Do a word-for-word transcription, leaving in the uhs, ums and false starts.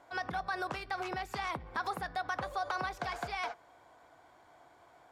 Uma tropa no beat, então vem mexer. A vossa tropa tá solta mais cachê.